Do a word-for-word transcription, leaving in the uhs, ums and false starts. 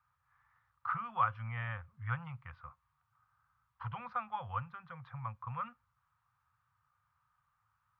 그 와중에 위원님께서 부동산과 원전 정책만큼은